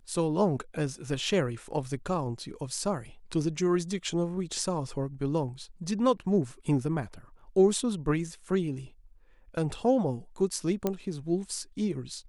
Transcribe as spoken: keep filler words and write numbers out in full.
so long as the sheriff of the county of Surrey, to the jurisdiction of which Southwark belongs, did not move in the matter. Ursus breathed freely, and Homo could sleep on his wolf's ears.